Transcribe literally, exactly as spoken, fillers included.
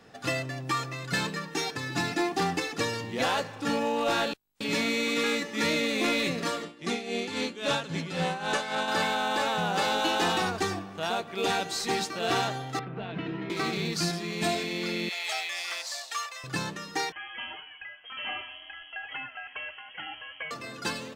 Για του αλήτη η καρδιά θα κλάψεις, θα δακρύσεις.